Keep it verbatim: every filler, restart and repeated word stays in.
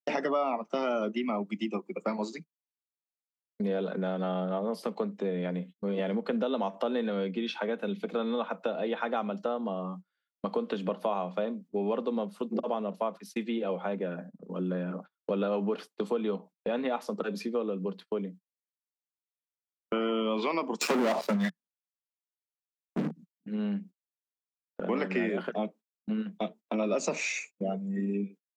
اي حاجه بقى عملتها قديمه او جديده وكده، فاهم قصدي؟ يا لا انا انا أنا اصلا كنت يعني يعني ممكن ده اللي معطلني ان ما يجيليش حاجات. الفكره ان انا حتى اي حاجه عملتها ما ما كنتش برفعها، فاهم؟ وبرضه المفروض طبعا ارفعها في السي في او حاجه، ولا ولا بورتفوليو. يعني احسن طيب السي في ولا البورتفوليو؟ أه، اظن بورتفوليو احسن يعني. امم بقول لك تمام يعني ايه، اخر. انا امم أنا للاسف يعني